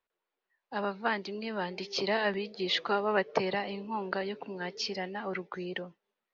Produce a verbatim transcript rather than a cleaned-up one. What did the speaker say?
abavandimwe bandikira abigishwa babatera inkunga yo kumwakirana urugwiro